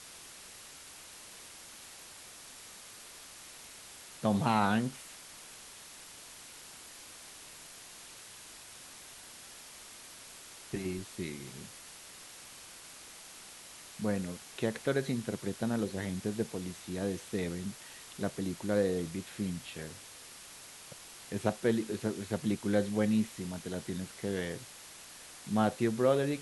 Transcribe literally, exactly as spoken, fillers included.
Tom Hanks. Sí, sí. Bueno, ¿qué actores interpretan a los agentes de policía de Seven, la película de David Fincher? Esa peli- esa, esa película es buenísima, te la tienes que ver. Matthew Broderick